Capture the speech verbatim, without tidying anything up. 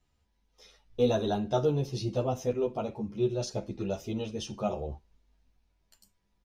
El adelantado necesitaba hacerlo para cumplir las capitulaciones de su cargo.